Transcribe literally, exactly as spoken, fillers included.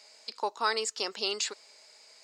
Kulkarni's campaign